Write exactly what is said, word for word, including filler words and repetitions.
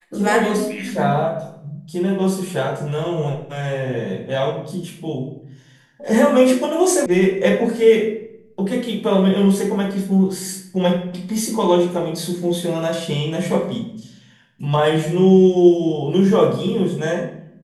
Que negócio Vários. chato. Que negócio chato. Não, é, é algo que, tipo, realmente quando você vê, é porque o que é que, pelo menos, eu não sei como é que, fun- como é que psicologicamente isso funciona na Shein e na Shopee. Mas no, nos joguinhos, né?